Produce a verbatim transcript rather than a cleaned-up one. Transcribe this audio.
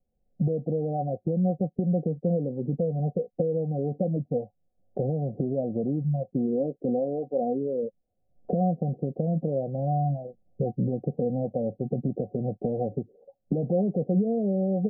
de programación no se entiende que es como lo poquito de menos, pero me gusta mucho cosas así de algoritmos y videos que luego por ahí de cómo cómo programar, yo que sé, no, para hacer aplicaciones, cosas así. Lo que sé yo es